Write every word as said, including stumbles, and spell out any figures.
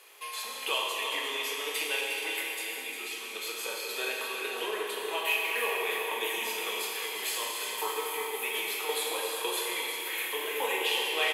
Snoop Dogg's debut release in nineteen ninety-three continues a string of successes that included luring Tupac Shakur away on the East Coast, with songs that further fueled the East Coast West Coast music. The label hit